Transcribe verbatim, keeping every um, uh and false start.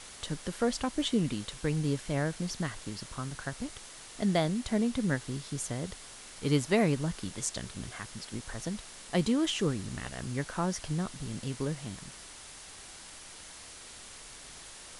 took the first opportunity to bring the affair of Miss Matthews upon the carpet, and then, turning to Murphy, he said, "It is very lucky this gentleman happens to be present. I do assure you, madam, your cause cannot be in abler hand."